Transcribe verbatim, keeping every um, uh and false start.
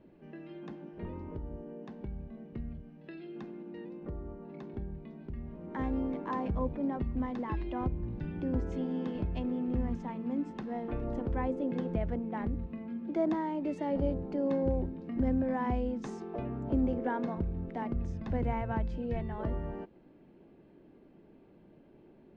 And I open up my laptop to see any new assignments. Well, surprisingly, they were none. Then I decided to memorize Hindi grammar, that's Paryayavachi and all.